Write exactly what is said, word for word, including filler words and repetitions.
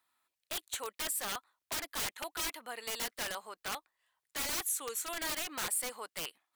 एक छोटंसं पण काठोकाठ भरलेलं तळं होतं. तळ्यात सुळसुळणारे मासे होते.